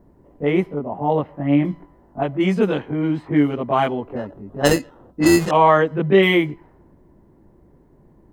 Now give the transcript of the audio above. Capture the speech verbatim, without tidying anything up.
faith or the Hall of Fame, uh, these are the who's who of the Bible characters, right? These are the big